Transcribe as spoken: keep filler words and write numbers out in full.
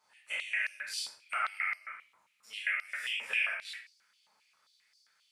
And, um, you know, I think that